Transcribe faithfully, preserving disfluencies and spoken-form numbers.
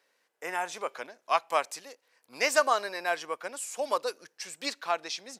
Enerji Bakanı, AK Partili, ne zamanın Enerji Bakanı? Soma'da üç yüz bir kardeşimiz